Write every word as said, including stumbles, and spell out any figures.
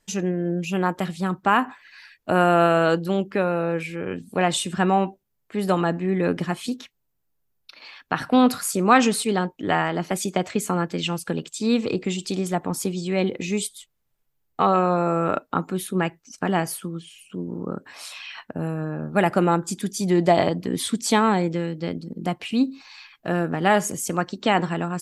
je, je n'interviens pas. Euh, donc, euh, je, voilà, je suis vraiment plus dans ma bulle graphique. Par contre, si moi, je suis la, la, la facilitatrice en intelligence collective et que j'utilise la pensée visuelle juste euh, un peu sous ma, voilà, sous, sous, euh, voilà, comme un petit outil de, de, de soutien et de, de, de, d'appui, euh, bah là, c'est moi qui cadre. Alors,